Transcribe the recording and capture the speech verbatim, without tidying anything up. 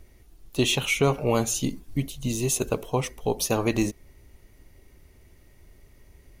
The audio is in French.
Des chercheurs ont ainsi utilisé cette approche pour observer les étoiles.